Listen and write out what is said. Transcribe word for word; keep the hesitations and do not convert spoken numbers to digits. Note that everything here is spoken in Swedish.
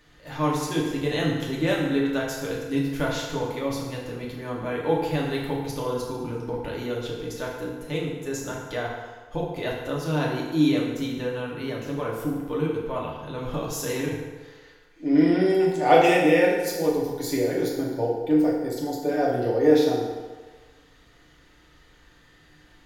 har slutligen äntligen blivit dags för ett nytt trash talk. Jag som heter Micke Björnberg och Henrik Hockeystaden Skoglund borta i Jönköpingstrakten tänkte snacka Hockeyettan så här i E M-tider när det egentligen bara är fotboll huvudet på alla. Eller vad säger du? Mm, ja, det, det är lite svårt att fokusera just nu på hockeyn faktiskt. Det måste även jag erkänna.